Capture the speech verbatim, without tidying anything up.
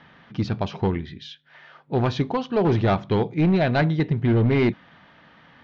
απασχόλησης. Ο βασικός λόγος για αυτό είναι η ανάγκη για την πληρωμή